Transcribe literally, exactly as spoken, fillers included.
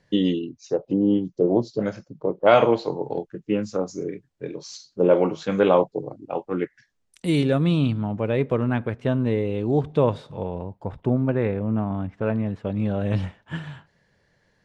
Y si a ti te gustan ese tipo de carros o, o qué piensas de, de los, de la evolución del auto, el auto eléctrico. Y lo mismo, por ahí por una cuestión de gustos o costumbre, uno extraña el sonido de él.